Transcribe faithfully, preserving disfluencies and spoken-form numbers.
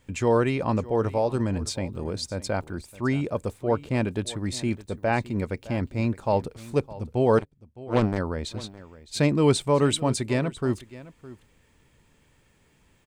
Majority on the Board of Aldermen in Saint Louis. That's after three of the four candidates who received the backing of a campaign called Flip the Board won their races. Saint Louis voters once again approved